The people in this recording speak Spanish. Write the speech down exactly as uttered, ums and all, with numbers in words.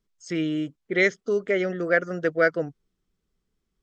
Si crees tú que hay un lugar donde pueda